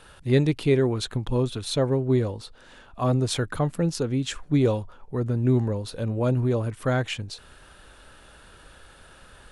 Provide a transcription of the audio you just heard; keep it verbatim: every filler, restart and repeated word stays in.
The indicator was composed of several wheels. On the circumference of each wheel were the numerals, and one wheel had fractions.